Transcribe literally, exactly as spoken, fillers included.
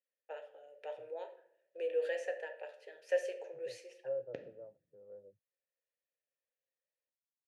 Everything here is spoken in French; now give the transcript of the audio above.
par, euh, par mois, mais le reste, ça t'appartient. Ça, c'est cool Ok. aussi, ça. Ouais, ça c'est bien parce que ouais,